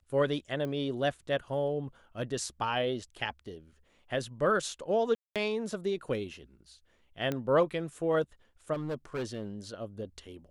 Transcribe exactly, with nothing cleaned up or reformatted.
For the enemy left at home, a despised captive, has burst all the chains of the equations, and broken forth from the prisons of the table.